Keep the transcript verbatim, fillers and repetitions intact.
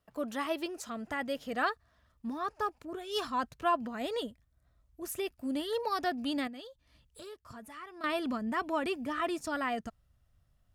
को ड्राइभिङ क्षमता देखेर म त पुरै हतप्रभ भएँ नि। उसले कुनै मद्दतबिना नै एक हजार माइलभन्दा बढी गाडी चलायो त!